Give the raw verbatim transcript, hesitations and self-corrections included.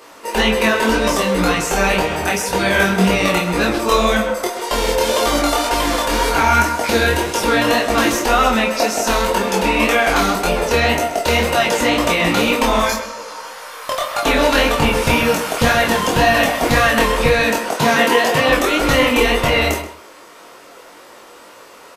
Think I'm losing my sight, I swear I'm hitting the floor. I could swear that my stomach just sold the meter. I'll be dead if I take any more. You make me feel kinda bad, kinda good, kinda everything, yeah, it